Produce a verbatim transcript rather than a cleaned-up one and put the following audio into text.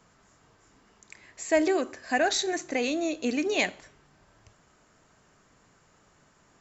салют хорошее настроение или нет